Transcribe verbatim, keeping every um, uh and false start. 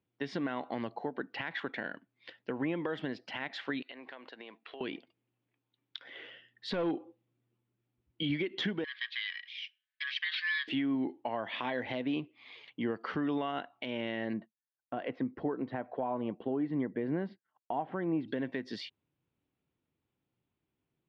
this amount on the corporate tax return. The reimbursement is tax-free income to the employee. So you get two benefits. If you are hire heavy, you recruit a lot, and uh, it's important to have quality employees in your business, offering these benefits is